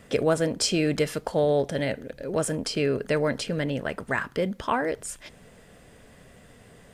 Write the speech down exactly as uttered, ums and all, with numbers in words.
It wasn't too difficult, and it, it wasn't too, there weren't too many like rapid parts.